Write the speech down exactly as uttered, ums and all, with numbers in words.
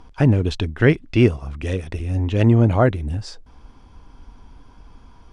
I noticed a great deal of gaiety and genuine heartiness.